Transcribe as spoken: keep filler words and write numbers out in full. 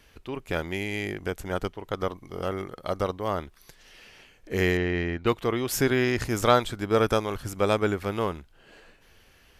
טורקיה, מי בעצם מאטאטורק עד ארדואן. דוקטור יוסרי חיזרן שדיבר איתנו על חיזבאללה בלבנון.